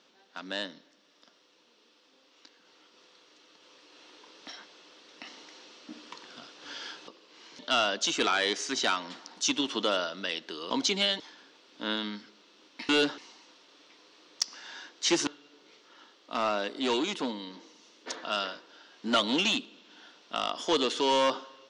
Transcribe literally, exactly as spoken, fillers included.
아멘.呃，继续来思想基督徒的美德。我们今天，嗯，其实，呃，有一种呃能力，呃，或者说